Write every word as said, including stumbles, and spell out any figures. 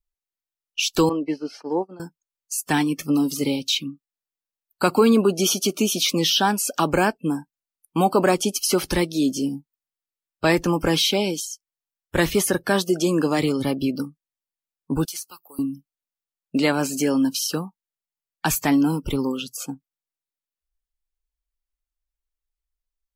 что он, безусловно, станет вновь зрячим. Какой-нибудь десятитысячный шанс обратно мог обратить все в трагедию. Поэтому, прощаясь, профессор каждый день говорил Рабиду: «Будьте спокойны, для вас сделано все, остальное приложится».